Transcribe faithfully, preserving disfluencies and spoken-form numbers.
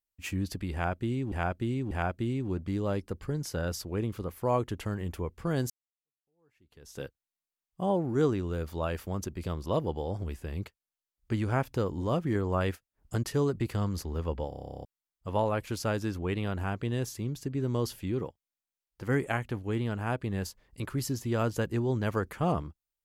choose to be happy, happy, happy would be like the princess waiting for the frog to turn into a prince before she kissed it. I'll really live life once it becomes lovable, we think. But you have to love your life until it becomes livable. Of all exercises, waiting on happiness seems to be the most futile. The very act of waiting on happiness increases the odds that it will never come,